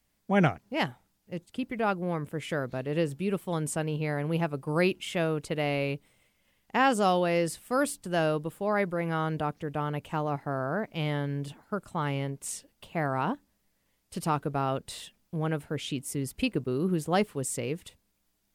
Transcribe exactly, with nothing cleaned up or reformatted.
Why not? Yeah. It, keep your dog warm for sure, but it is beautiful and sunny here, and we have a great show today. As always, first, though, before I bring on Doctor Donna Kelleher and her client, Kara, to talk about one of her Shih Tzus, Peekaboo, whose life was saved